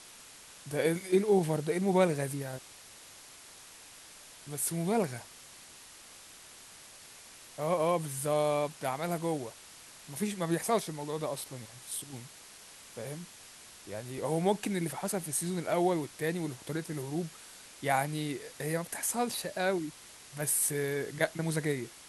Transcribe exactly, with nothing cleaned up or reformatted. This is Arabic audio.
ده ايه إيه الاوفر ده؟ ايه المبالغه دي يعني؟ بس مبالغه. اه اه بالظبط، ده عملها جوه. مفيش، ما بيحصلش الموضوع ده اصلا يعني في السجون. فاهم؟ يعني هو ممكن اللي حصل في السيزون الاول والتاني واللي في طريقه الهروب، يعني هي ما بتحصلش قوي، بس آه، جا- نموذجيه.